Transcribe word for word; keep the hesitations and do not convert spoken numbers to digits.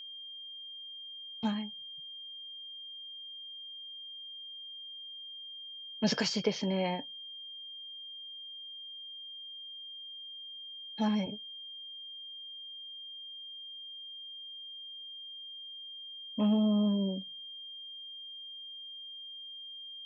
はい。難しいですね。はい。うーん。